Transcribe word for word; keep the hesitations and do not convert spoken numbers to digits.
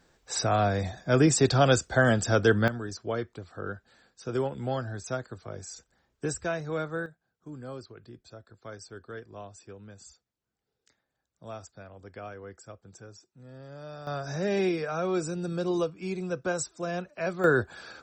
Sigh. At least Etana's parents had their memories wiped of her, so they won't mourn her sacrifice. This guy, however, who knows what deep sacrifice or great loss he'll miss. The last panel, the guy wakes up and says, uh, hey, I was in the middle of eating the best flan ever.